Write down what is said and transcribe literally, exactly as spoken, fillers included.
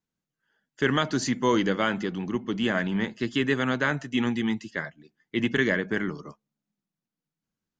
Fermatosi poi davanti ad un gruppo di anime che chiedevano a Dante di non dimenticarli e di pregare per loro.